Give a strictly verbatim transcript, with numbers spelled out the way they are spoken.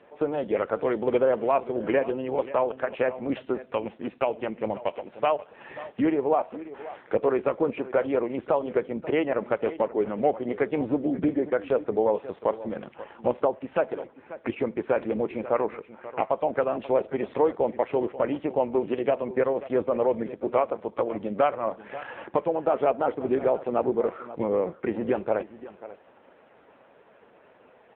Шварценеггера, который благодаря Власову, глядя на него, стал качать мышцы и стал тем, кем он потом стал. Юрий Власов, который, закончив карьеру, не стал никаким тренером, хотя спокойно мог, и никаким забулдыгой, как часто бывало со спортсменом. Он стал писателем, причем писателем очень хорошим. А потом, когда началась перестройка, он пошел и в политику, он был делегатом первого съезда народных депутатов, вот того легендарного. Потом он даже однажды выдвигался на выборах президента России.